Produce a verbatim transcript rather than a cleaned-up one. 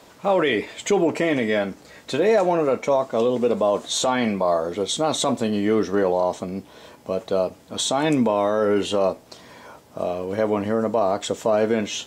Howdy, it's Tubal Cain again. Today I wanted to talk a little bit about sine bars. It's not something you use real often, but uh, a sine bar is, uh, uh, we have one here in a box, a five inch